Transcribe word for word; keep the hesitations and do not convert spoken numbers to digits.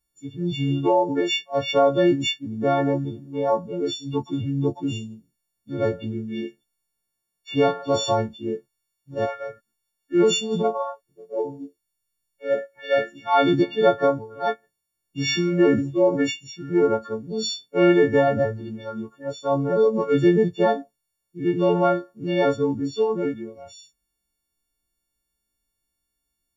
sekizinci yüzde on beş aşağıdaymış gibi değerlendirilmeye adlanırsın dokuz bin dokuz yüz lira gibi bir fiyatla sanki değerlendiriyorsunuz ama evet, ihaledeki rakam olarak düşürülüyor, yüzde on beş düşürülüyor rakamımız. Öyle değerlendirilmeye alıyor kıyasanları ama ödenirken bir normal ne yazıldıysa onu ödüyorlar.